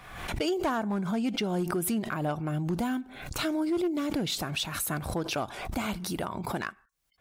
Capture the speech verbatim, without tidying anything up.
به این درمانهای جایگزین علاقه‌مند بودم، تمایلی نداشتم شخصا خود را درگیر آن کنم.